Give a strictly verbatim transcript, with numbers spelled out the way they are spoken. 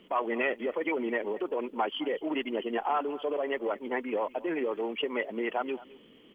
ပါဝင်တဲ့ဒီအဖွဲ့ချုပ်အနေနဲ့ဟိုတော်တော်မှရှိတဲ့ဥပဒေပညာရှင်များအားလုံးစောစောပိုင်းနဲ့ကိုညှိနှိုင်းပြီးတော့အသင့်လျော်ဆုံးဖြစ်မဲ့အနေအထားမျိုး